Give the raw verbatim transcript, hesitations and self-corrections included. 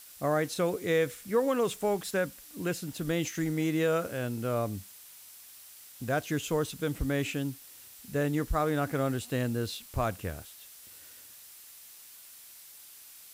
All right, so if you're one of those folks that listen to mainstream media and um, that's your source of information, then you're probably not going to understand this podcast.